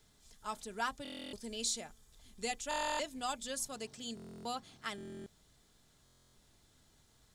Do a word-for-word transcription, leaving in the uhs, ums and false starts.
After rapid growth in Asia, they are trying to live not just for their clean water and